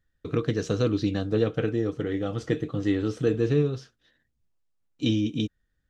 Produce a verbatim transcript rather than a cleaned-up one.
Yo creo que ya estás alucinando, ya perdido, pero digamos que te consigues esos tres deseos y, y